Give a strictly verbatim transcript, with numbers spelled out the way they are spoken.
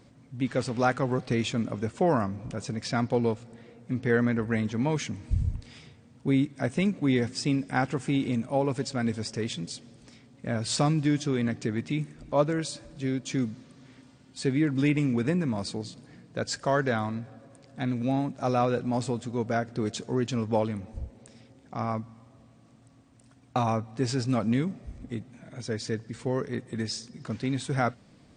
because of lack of rotation of the forearm. That's an example of impairment of range of motion. We, I think we have seen atrophy in all of its manifestations, uh, some due to inactivity, others due to severe bleeding within the muscles that scar down and won't allow that muscle to go back to its original volume. Uh, uh, this is not new. It, as I said before, it, it, is, it continues to happen.